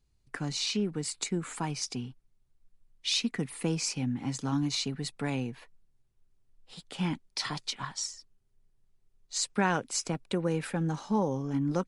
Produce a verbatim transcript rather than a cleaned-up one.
because she was too feisty. She could face him as long as she was brave. He can't touch us. Sprout stepped away from the hole and looked